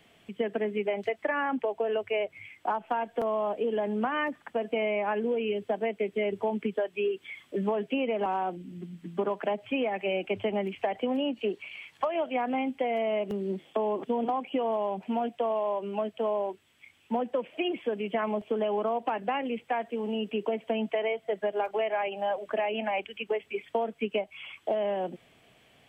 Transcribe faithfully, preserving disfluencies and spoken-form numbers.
vicepresidente Trump o quello che ha fatto Elon Musk, perché a lui, sapete, c'è il compito di svoltire la burocrazia che, che c'è negli Stati Uniti. Poi ovviamente su, su un occhio molto molto molto fisso, diciamo, sull'Europa, dagli Stati Uniti questo interesse per la guerra in Ucraina e tutti questi sforzi che eh,